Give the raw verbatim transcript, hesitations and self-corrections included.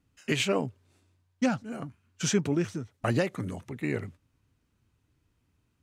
Is zo. Ja, ja, zo simpel ligt het. Maar jij kunt nog parkeren.